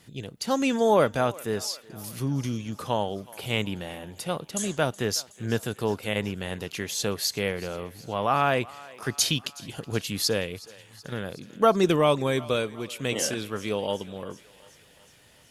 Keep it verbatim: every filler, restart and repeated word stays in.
You know, tell me more about this voodoo you call Candyman. Tell, tell me about this mythical Candyman that you're so scared of, while I critique what you say. I don't know, rub me the wrong way, but which makes yeah. his reveal all the more